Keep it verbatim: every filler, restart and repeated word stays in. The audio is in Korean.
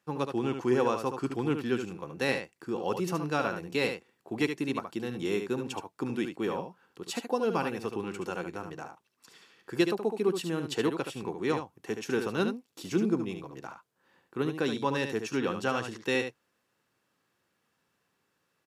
선가 돈을 구해와서 그 돈을 빌려주는 건데 그 어디선가라는 게 고객들이 맡기는 예금, 적금도 있고요. 또 채권을 발행해서 돈을 조달하기도 합니다. 그게 떡볶이로 치면 재료값인 거고요. 대출에서는 기준금리인 겁니다. 그러니까 이번에 대출을 연장하실 때